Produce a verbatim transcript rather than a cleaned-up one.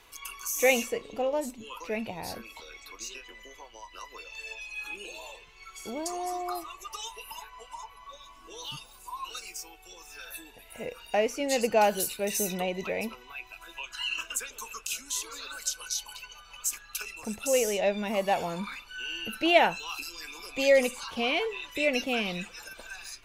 Drinks. Got a lot of drink ads. What? I assume they're the guys that's supposed to have made the drink. Completely over my head, that one. It's beer! Beer in a can? Beer in a can.